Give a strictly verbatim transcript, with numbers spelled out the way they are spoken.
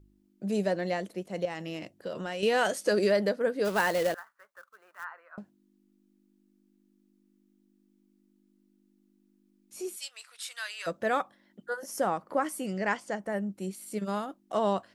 Vivano gli altri italiani, ecco, ma io sto vivendo proprio male dall'aspetto culinario. Sì, sì, mi cucino io, però non so, qua si ingrassa tantissimo o